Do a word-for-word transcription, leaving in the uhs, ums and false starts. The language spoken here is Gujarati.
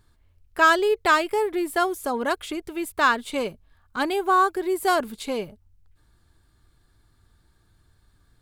કાલી ટાઇગર રિઝર્વ સંરક્ષિત વિસ્તાર છે અને વાઘ રિઝર્વ છે.